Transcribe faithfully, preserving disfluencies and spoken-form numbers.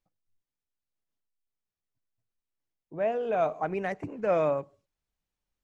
Well, uh, I mean, I think the